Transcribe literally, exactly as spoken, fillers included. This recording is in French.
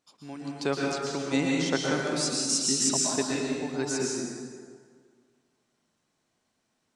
Moniteur diplômé, chacun peut s'initier, s'entraider, progresser.